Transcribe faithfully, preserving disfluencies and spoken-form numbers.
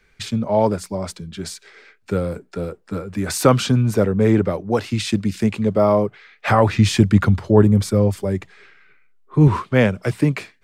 all that's lost in just the, the the the assumptions that are made about what he should be thinking about, how he should be comporting himself. Like, whew, man, I think